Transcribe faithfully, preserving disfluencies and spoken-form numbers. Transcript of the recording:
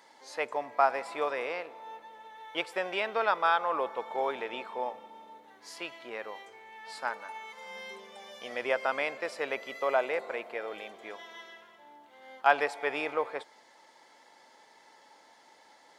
se compadeció de él y extendiendo la mano lo tocó y le dijo: sí quiero, sana. Inmediatamente se le quitó la lepra y quedó limpio. Al despedirlo, Jesús